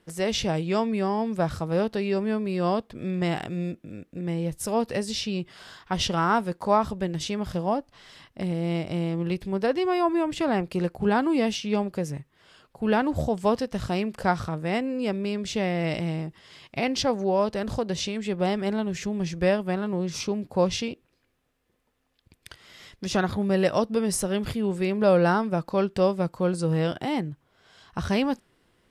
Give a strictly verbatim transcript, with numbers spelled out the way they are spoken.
זה שהיום יום והחוויות היומיומיות מייצרות איזושהי השראה וכוח בנשים אחרות להתמודד עם היום יום שלהם, כי לכולנו יש יום כזה. כולנו חוות את החיים ככה, ואין ימים ש... אין שבועות, אין חודשים שבהם אין לנו שום משבר ואין לנו שום קושי, ושאנחנו מלאות במסרים חיוביים לעולם והכל טוב והכל זוהר. אין. החיים